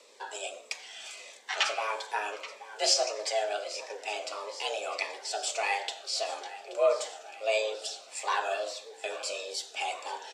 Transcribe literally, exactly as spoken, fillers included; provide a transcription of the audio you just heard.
the ink. And it's about, um, this little material is you can paint on any organic substrate, so wood, leaves, flowers, booties, paper.